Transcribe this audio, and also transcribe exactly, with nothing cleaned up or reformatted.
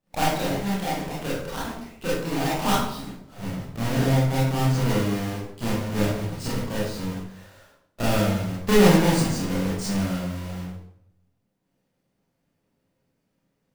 关键那在我对谈就第二话题。嗯，我刚刚这个经验这个是，呃，对我们是指的是。